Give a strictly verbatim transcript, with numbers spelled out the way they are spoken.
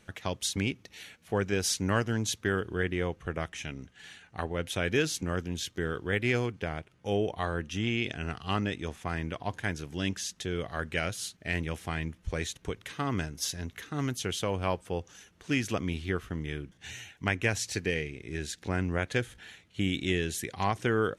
Mark Helpsmeet for this Northern Spirit Radio production. Our website is northern spirit radio dot org, and on it you'll find all kinds of links to our guests, and you'll find a place to put comments, and comments are so helpful. Please let me hear from you. My guest today is Glenn Retief. He is the author